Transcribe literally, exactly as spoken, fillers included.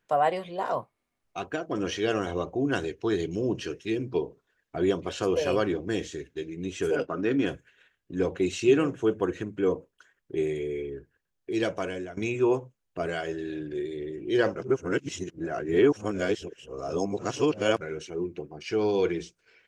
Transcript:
para varios lados. Acá cuando llegaron las vacunas, después de mucho tiempo, habían pasado sí. ya varios meses del inicio sí. de la pandemia, lo que hicieron fue, por ejemplo, eh, era para el amigo, para el... Eh, era la de Eufonda, eso, la Domo Casota, era para los adultos mayores,